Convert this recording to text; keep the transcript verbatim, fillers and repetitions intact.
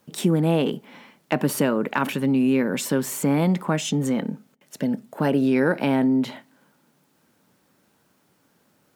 Q and A episode after the new year. So send questions in. It's been quite a year, and